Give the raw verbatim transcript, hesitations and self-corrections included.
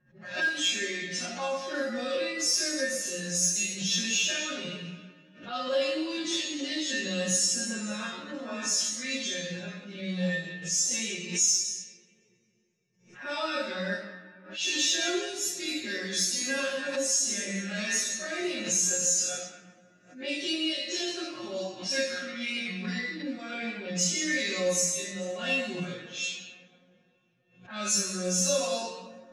country to offer voting services in Shoshone, a language indigenous to the Mountain West region of the United States. However, Shoshone speakers do not have a standardized writing system, making it difficult to create written voting materials in the language. As a result,